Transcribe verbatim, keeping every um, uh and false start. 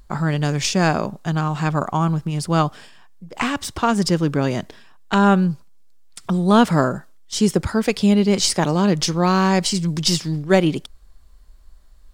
her in another show, and I'll have her on with me as well. Abs positively brilliant. Um, I love her. She's the perfect candidate. She's got a lot of drive. She's just ready to